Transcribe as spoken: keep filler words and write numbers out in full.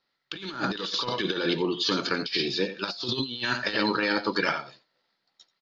Prima dello scoppio della Rivoluzione francese la sodomia era un reato grave.